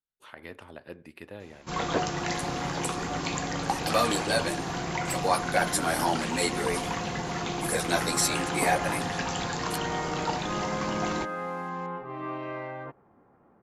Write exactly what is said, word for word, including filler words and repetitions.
حاجات على قد كده يعني. twelve eleven, I walked back to my home in Mayberry because nothing seemed to be happening.